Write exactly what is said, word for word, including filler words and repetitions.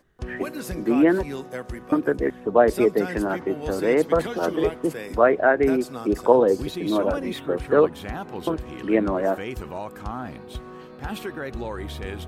Viena, un tad es vai pieteikšanās ir caur e-pasta adresi, vai arī ir kolēģi, kas ir norādījuši par telefonu, vienojās. Pastor Greg Laurie says